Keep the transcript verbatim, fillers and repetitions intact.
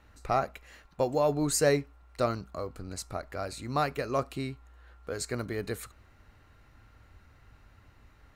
pack. But what I will say, don't open this pack, guys. You might get lucky, but it's going to be a difficult